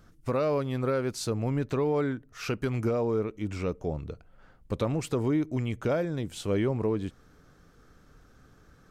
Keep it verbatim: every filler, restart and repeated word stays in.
Фрау не нравится Мумитроль, Шопенгауэр и Джоконда. Потому что вы уникальный в своем роде.